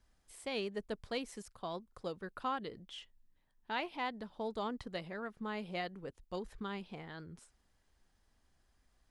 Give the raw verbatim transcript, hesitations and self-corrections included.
Say that the place is called Clover Cottage. I had to hold on to the hair of my head with both my hands.